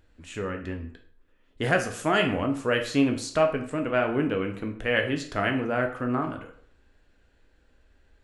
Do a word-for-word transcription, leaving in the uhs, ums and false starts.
I'm sure I didn't. He has a fine one, for I've seen him stop in front of our window and compare his time with our chronometer.